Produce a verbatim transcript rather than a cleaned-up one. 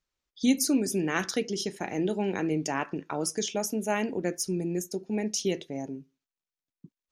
Hierzu müssen nachträgliche Veränderungen an den Daten ausgeschlossen sein oder zumindest dokumentiert werden.